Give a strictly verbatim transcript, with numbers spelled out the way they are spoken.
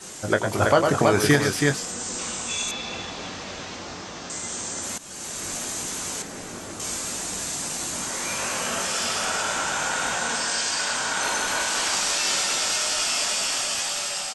La contraparte, como decías, decías.